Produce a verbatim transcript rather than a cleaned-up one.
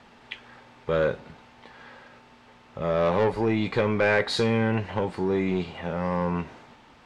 But uh, hopefully you come back soon. Hopefully um,